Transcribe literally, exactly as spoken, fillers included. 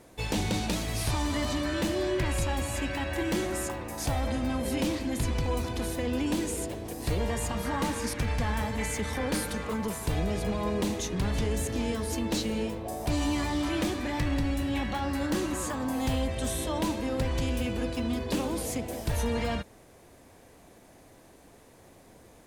Sonda de mim essa cicatriz, só do me ouvir nesse porto feliz, ver essa voz, escutar esse rosto, quando foi mesmo a última vez que eu senti. Minha libra, minha balança, nem tu soube o equilíbrio que me trouxe. Fúria